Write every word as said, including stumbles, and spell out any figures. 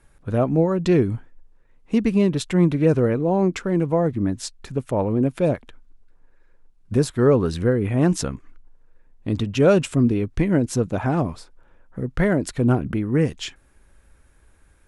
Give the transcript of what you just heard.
Without more ado, he began to string together a long train of arguments to the following effect. This girl is very handsome, and to judge from the appearance of the house, her parents cannot be rich.